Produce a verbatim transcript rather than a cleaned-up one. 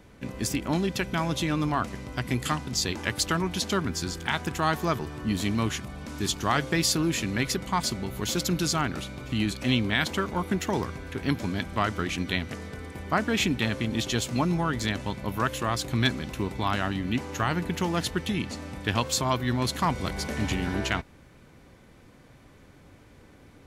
is the only technology on the market that can compensate external disturbances at the drive level using motion. This drive-based solution makes it possible for system designers to use any master or controller to implement vibration damping. Vibration damping is just one more example of Rexroth's commitment to apply our unique drive and control expertise to help solve your most complex engineering challenges.